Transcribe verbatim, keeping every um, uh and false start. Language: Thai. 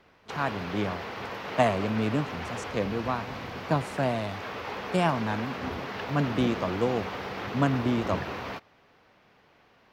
ชาติอย่างเดียวแต่ยังมีเรื่องของซัสเทนด้วยว่ากาแฟแก้วนั้นมันดีต่อโลกมันดีต่อ